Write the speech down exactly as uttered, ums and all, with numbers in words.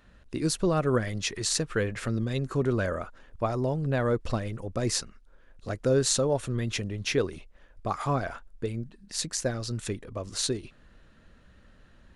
The Uspallata Range is separated from the main Cordillera by a long narrow plain or basin, like those so often mentioned in Chile, but higher, being six thousand feet above the sea.